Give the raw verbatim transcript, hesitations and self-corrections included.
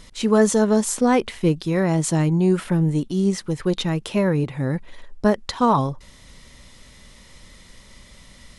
She was of a slight figure, as I knew from the ease with which I carried her, but tall.